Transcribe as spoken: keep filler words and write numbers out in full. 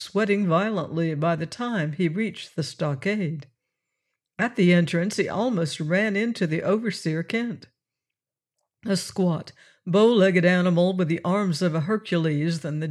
sweating violently by the time he reached the stockade. At the entrance, he almost ran into the overseer Kent. A squat, bow-legged animal with the arms of a Hercules and the